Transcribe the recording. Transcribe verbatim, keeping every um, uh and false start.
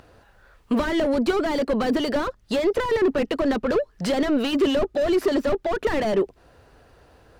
వాళ్ల ఉద్యోగాలకు బదులుగా యంత్రాలను పెట్టుకున్నప్పుడు జనం వీధుల్లో పోలీసులతో పోట్లాడారు.